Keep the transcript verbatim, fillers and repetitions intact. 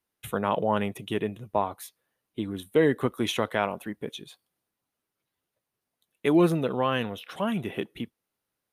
for not wanting to get into the box, he was very quickly struck out on three pitches. It wasn't that Ryan was trying to hit people